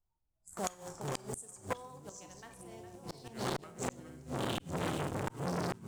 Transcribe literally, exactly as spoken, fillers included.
So we'll go, this is full, you'll get a message.